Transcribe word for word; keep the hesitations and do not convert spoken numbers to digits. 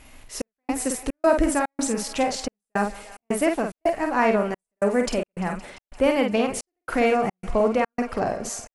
Sir Francis threw up his arms and stretched himself as if a fit of idleness had overtaken him, then advanced to the cradle and pulled down the clothes.